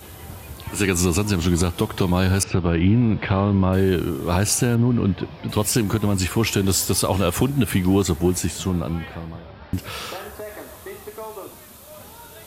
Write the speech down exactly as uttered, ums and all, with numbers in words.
Das ist ja ganz interessant, Sie haben schon gesagt, Doktor May heißt er bei Ihnen, Karl May heißt er nun und trotzdem könnte man sich vorstellen, dass das auch eine erfundene Figur ist, obwohl es sich schon an Karl May handelt.